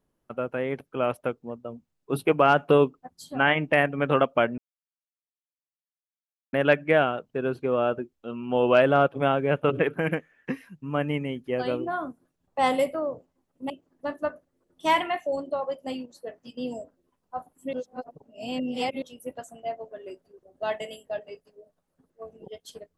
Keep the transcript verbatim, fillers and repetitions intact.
आता था eighth class तक, मतलब उसके बाद तो अच्छा। नाइन टेंथ में थोड़ा पढ़ने लग गया। फिर उसके बाद मोबाइल हाथ में आ गया तो फिर मन ही नहीं किया वही कभी। ना। पहले तो मैं मतलब खैर मैं फोन तो अब इतना यूज करती नहीं हूँ। अब फिर मुझे जो चीजें पसंद है वो कर लेती हूँ, गार्डनिंग कर लेती हूँ, वो भी मुझे अच्छी लगती